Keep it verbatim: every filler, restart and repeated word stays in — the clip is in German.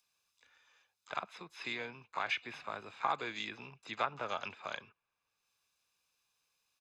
Dazu zählen beispielsweise Fabelwesen, die Wanderer anfallen.